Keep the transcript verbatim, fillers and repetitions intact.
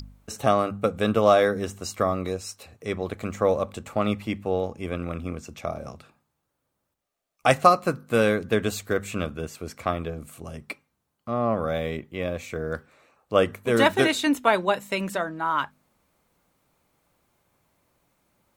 This talent, but Vendelire is the strongest, able to control up to twenty people even when he was a child. I thought that the their description of this was kind of like, all right, yeah, sure. Like they're, definitions they're... by what things are not.